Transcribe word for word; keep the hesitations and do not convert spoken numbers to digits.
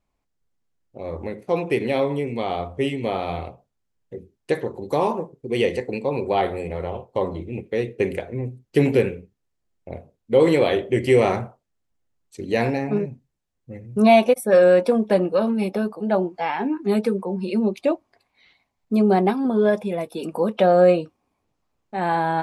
Ờ, mình không tìm nhau nhưng mà khi mà chắc là cũng có thôi. Bây giờ chắc cũng có một vài người nào đó còn giữ một cái tình cảm chung tình. Ờ, đối như vậy được chưa ạ? Sự gian Ừ. nan. Ừ. Nghe cái sự trung tình của ông thì tôi cũng đồng cảm, nói chung cũng hiểu một chút. Nhưng mà nắng mưa thì là chuyện của trời. À,